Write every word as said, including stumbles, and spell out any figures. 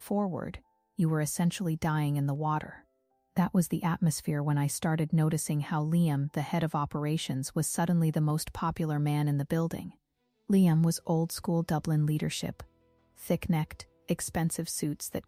forward, you were essentially dying in the water. That was the atmosphere when I started noticing how Liam, the head of operations, was suddenly the most popular man in the building. Liam was old-school Dublin leadership. Thick-necked, expensive suits that